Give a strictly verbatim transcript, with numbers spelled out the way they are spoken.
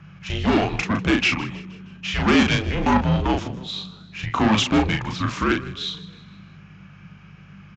She yawned perpetually. She read innumerable novels. She corresponded with her friends.